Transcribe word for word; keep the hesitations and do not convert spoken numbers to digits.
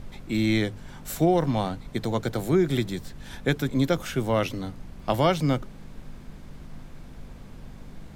И форма, и то, как это выглядит, это не так уж и важно. А важно,